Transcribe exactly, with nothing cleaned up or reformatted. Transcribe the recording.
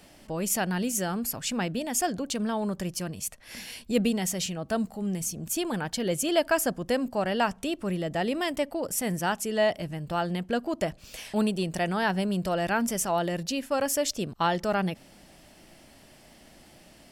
Apoi să analizăm, sau și mai bine să-l ducem la un nutriționist. E bine să și notăm cum ne simțim în acele zile ca să putem corela tipurile de alimente cu senzațiile eventual neplăcute. Unii dintre noi avem intoleranțe sau alergii fără să știm, altora ne